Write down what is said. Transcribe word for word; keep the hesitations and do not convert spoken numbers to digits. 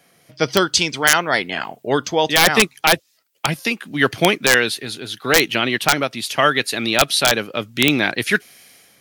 the thirteenth round right now or twelfth yeah, round. I think I I think your point there is, is is great, Johnny. You're talking about these targets and the upside of, of being that. If you're